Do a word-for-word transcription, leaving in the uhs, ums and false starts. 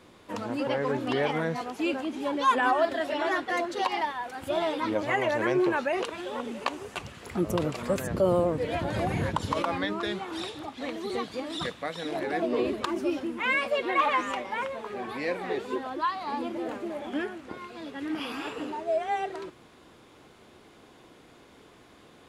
El viernes. La otra semana y hacemos eventos. Solamente que pasen los eventos el viernes.